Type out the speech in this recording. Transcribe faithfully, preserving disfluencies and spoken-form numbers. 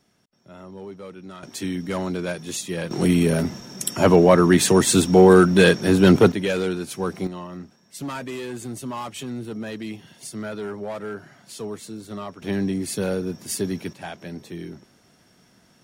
Uh, well, we voted not to go into that just yet. We uh, have a water resources board that has been put together that's working on some ideas and some options of maybe some other water sources and opportunities uh, that the city could tap into.